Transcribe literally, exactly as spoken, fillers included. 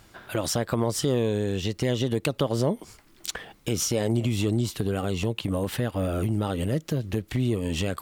Alors ça a commencé, euh, j'étais âgé de quatorze ans. Et c'est un illusionniste de la région qui m'a offert euh, une marionnette. Depuis, euh, j'ai